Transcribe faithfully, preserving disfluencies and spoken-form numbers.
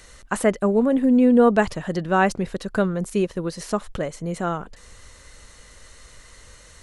I said a woman who knew no better had advised me for to come and see if there was a soft place in his heart.